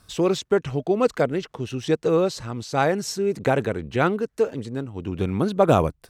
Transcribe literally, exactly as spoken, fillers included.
Source پیٹھ حکومت کرنٕچ خصوصیت ٲس ہمساین سۭتۍ گَرِ گَرِ جنگ تہٕ أمۍ سٕنٛدٮ۪ن حدوٗدن منٛز بغاوت۔